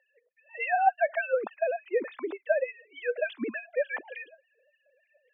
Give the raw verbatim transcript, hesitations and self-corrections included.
Se ha atacado instalaciones militares y otras minas terrestres.